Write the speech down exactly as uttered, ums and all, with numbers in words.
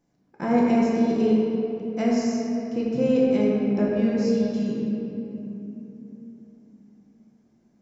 I S E A S, K K and W C G